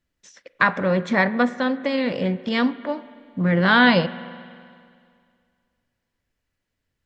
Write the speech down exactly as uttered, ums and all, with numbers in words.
aprovechar bastante el tiempo, ¿verdad? Eh,